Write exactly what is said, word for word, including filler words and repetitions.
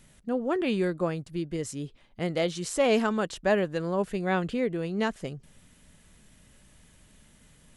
No wonder you're going to be busy. And as you say, how much better than loafing round here doing nothing.